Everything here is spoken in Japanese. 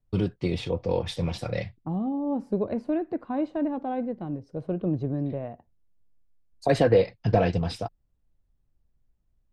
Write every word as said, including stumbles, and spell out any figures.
売るっていう仕事をしてましたね。ああ、すごい。え、それって会社で働いてたんですか？それとも自分で？会社で働いてました。